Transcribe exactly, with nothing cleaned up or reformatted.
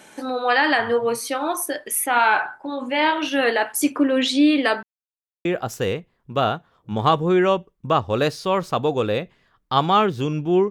À ce moment-là, la neuroscience, ça converge la psychologie, la আছে বা মহাভৈৰৱ বা হলেশ্বৰ চাব গ'লে আমাৰ যোনবোৰ